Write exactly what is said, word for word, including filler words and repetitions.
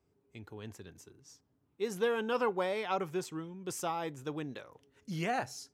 in coincidences. Is there another way out of this room besides the window? Yes.